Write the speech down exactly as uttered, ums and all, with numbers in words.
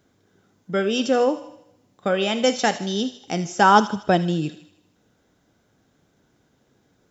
Burrito, Coriander Chutney and Saag Paneer.